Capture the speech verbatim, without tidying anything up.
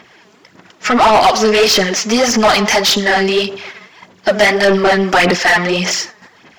From our observations, this is not intentionally abandonment by the families.